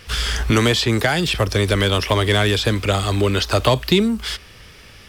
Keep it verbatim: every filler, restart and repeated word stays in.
només cinc anys per tenir també doncs, la maquinària sempre en un estat òptim.